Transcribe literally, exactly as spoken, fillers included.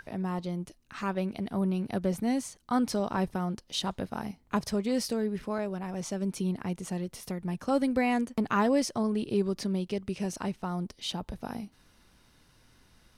imagined having and owning a business until I found Shopify. I've told you the story before. When I was seventeen, I decided to start my clothing brand, and I was only able to make it because I found Shopify.